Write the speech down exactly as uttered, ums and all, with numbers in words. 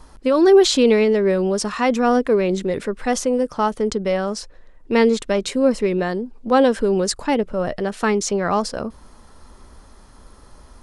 The only machinery in the room was a hydraulic arrangement for pressing the cloth into bales, managed by two or three men, one of whom was quite a poet and a fine singer also.